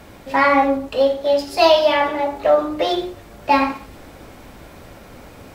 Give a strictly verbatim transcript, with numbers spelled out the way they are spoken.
Antes que se llama trompita.